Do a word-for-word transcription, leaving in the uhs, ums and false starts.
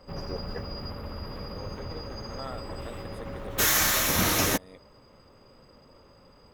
بالضبط كده. هو فكرة إن أنا دخلت في سكة الرسم ده يعني